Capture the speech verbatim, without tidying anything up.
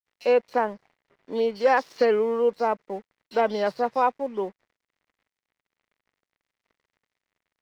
Etan media selulu tapu da minha safafudo.